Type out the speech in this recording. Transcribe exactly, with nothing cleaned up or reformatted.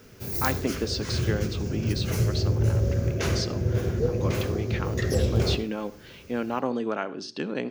I think this experience will be useful for someone after me, and so I'm going to recount and let you know, you know, not only what I was doing,